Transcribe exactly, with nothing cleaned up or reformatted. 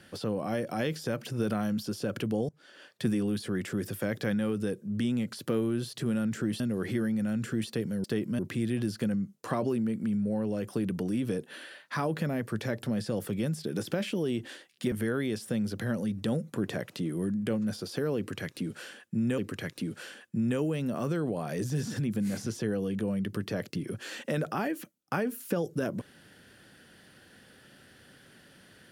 So I, I accept that I'm susceptible to the illusory truth effect. I know that being exposed to an untrue statement or hearing an untrue statement statement repeated is going to probably make me more likely to believe it. How can I protect myself against it? Especially if various things apparently don't protect you or don't necessarily protect you. No, protect you. Knowing otherwise isn't even necessarily going to protect you. And I've I've felt that